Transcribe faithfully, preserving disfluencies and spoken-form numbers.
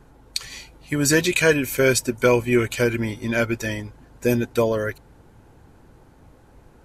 He was educated first at Bellevue Academy in Aberdeen, then at Dollar Academy.